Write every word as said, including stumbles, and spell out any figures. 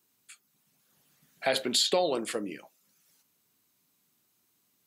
has been stolen from you.